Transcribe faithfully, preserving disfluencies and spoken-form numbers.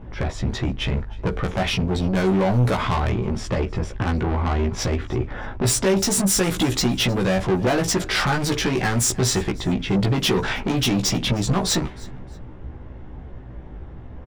in teaching, the profession was no longer high in status and or high in safety. The status and safety of teaching were therefore relative, transitory and specific to each individual, for example teaching is not simply